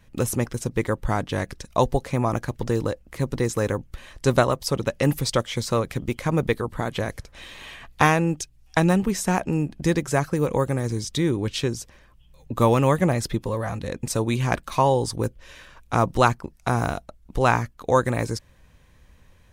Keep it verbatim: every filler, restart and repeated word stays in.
let's make this a bigger project. Opal came on a couple, day la- couple days later, developed sort of the infrastructure so it could become a bigger project. And and then we sat and did exactly what organizers do, which is go and organize people around it. And so we had calls with uh, black uh, black organizers.